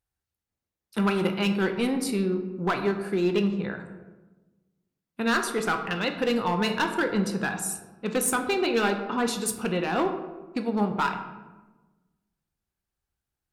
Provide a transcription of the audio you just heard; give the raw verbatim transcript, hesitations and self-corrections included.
I want you to anchor into what you're creating here. And ask yourself, am I putting all my effort into this? If it's something that you're like, oh, I should just put it out, people won't buy.